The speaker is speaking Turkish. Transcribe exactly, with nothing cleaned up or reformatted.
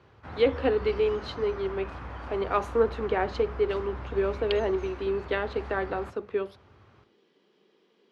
Ya kara deliğin içine girmek hani aslında tüm gerçekleri unutturuyorsa ve hani bildiğimiz gerçeklerden sapıyorsa